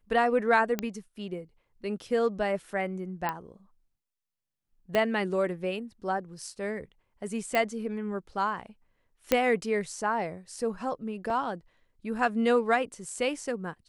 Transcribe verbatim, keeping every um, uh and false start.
but I would rather be defeated than killed by a friend in battle." Then my Lord Yvain's blood was stirred, as he said to him in reply, "Fair dear sire, so help me God, you have no right to say so much.